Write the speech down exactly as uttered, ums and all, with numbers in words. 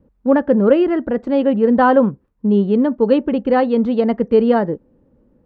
உனக்கு நுரையீரல் பிரச்சனைகள் இருந்தாலும் நீ இன்னும் புகைப்பிடிக்கிறாய் என்று எனக்கு தெரியாது.